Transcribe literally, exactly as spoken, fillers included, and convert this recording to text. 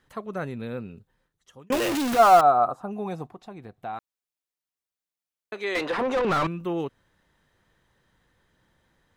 타고 다니는 전용기가 상공에서 포착이 됐다. 이제 함경남도